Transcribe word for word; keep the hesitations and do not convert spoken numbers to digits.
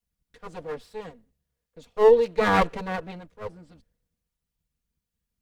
because of our sin. Because holy God cannot be in the presence of sin.